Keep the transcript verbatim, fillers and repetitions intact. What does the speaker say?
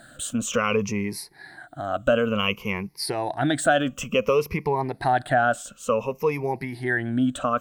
some strategies uh, better than I can. So I'm excited to get those people on the podcast. So hopefully you won't be hearing me talk